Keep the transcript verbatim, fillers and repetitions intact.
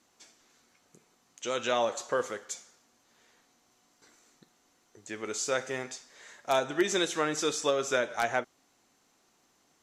Judge Alex, perfect. Give it a second. Uh, the reason it's running so slow is that I have